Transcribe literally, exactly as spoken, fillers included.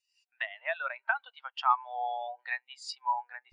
Bene, allora intanto ti facciamo un grandissimo, un grandissimo